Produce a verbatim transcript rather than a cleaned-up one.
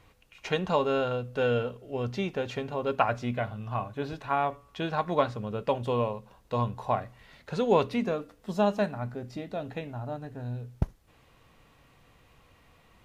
拳头的的，我记得拳头的打击感很好，就是他就是他不管什么的动作 都, 都很快。可是我记得不知道在哪个阶段可以拿到那个